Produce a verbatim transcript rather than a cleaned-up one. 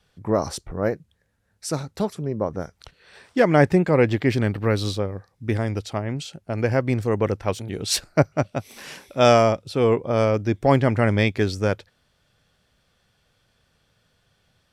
grasp, right? So talk to me about that. Yeah, I mean, I think our education enterprises are behind the times, and they have been for about a thousand years. uh, so uh, the point I'm trying to make is that